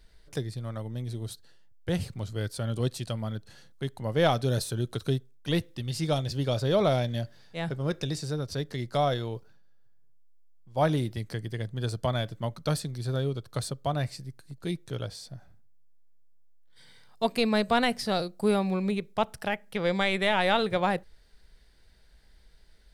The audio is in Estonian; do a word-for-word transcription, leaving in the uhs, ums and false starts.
mõtlegi sinu nagu mingisugust pehmus või et sa nüüd otsid oma nüüd kõik oma vead üles ja lükkad kõik kletti, mis iganes viga sa ei ole, on ju. Et ma mõtlen lihtsalt seda, et sa ikkagi ka ju valid ikkagi tegelikult, mida sa paned. Et ma tahtsingi seda jõuda, et kas sa paneksid ikkagi kõik ülesse? Okei, okay, ma ei paneks, kui on mul mingi patkräkki või ma ei tea, jalga vahet.